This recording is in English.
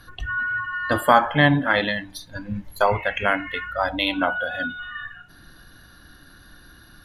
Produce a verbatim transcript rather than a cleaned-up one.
The Falkland Islands in the South Atlantic are named after him.